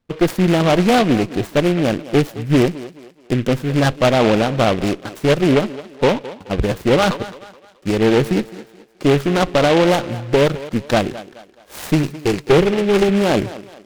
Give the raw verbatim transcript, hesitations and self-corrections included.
Porque si la variable que está lineal es y, entonces la parábola va a abrir hacia arriba o abrir hacia abajo. Quiere decir que es una parábola vertical. Si el término lineal